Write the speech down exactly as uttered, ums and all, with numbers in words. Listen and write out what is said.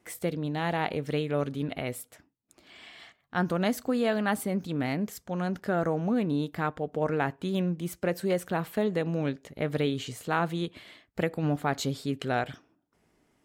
exterminarea evreilor din Est. Antonescu e în asentiment, spunând că românii, ca popor latin, disprețuiesc la fel de mult evreii și slavii, precum o face Hitler.